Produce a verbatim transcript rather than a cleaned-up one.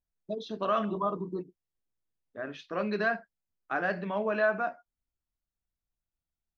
زي الشطرنج برضو كده. يعني الشطرنج ده على قد ما هو لعبه،